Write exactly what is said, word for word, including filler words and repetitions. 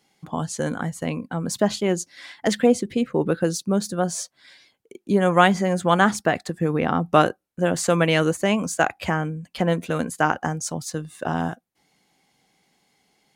important, I think, um, especially as as creative people, because most of us, you know, writing is one aspect of who we are, but there are so many other things that can can influence that and sort of uh,